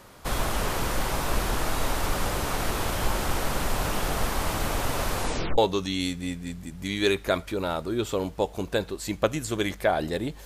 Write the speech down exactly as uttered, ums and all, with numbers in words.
modo di, di, di, di vivere il campionato. Io sono un po' contento, simpatizzo per il Cagliari,